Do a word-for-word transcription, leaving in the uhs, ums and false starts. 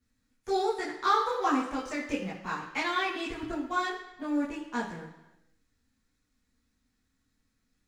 Fools and all the wise folks are dignified, and I neither with the one nor the other.